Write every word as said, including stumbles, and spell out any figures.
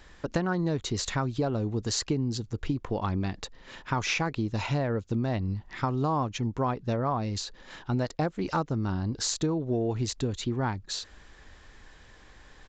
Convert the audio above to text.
But then I noticed how yellow were the skins of the people I met, how shaggy the hair of the men, how large and bright their eyes, and that every other man still wore his dirty rags.